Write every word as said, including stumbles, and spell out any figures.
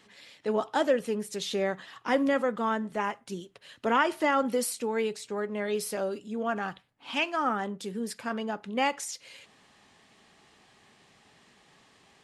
There were other things to share. I've never gone that deep, but I found this story extraordinary. So you want to hang on to who's coming up next.